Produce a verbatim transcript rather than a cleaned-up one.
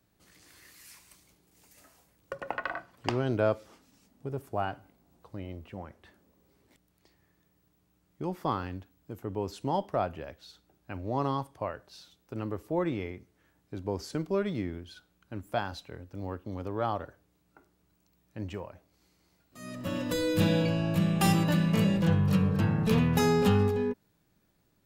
you end up with a flat, clean joint. You'll find that for both small projects and one-off parts, the number forty-eight is both simpler to use and faster than working with a router. Enjoy.